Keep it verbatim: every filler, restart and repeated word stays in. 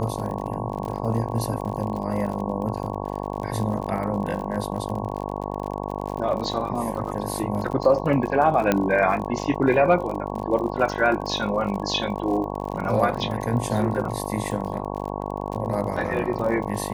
صعب يعني بحاول يحبسها في مكان معين أو يموتها بحيث إنه يبقى أعلى من الناس مثلا. لا بصراحة مش ما فاكر جربتش فيه. انت كنت اسمها. اصلا بتلعب على ال... على البي سي كل لعبك، ولا كنت برضه بتلعب شوية على البلايستيشن واحد بلايستيشن اتنين ما لا نوعتش ما في كانش الكونسول عندي ده؟ بلاي ستيشن، لا بلعب لا هي على دي طيب. بي سي.